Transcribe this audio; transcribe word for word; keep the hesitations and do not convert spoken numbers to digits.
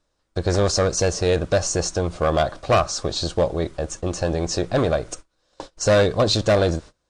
because also it says here the best system for a Mac Plus, which is what we, it's intending to emulate. So once you've downloaded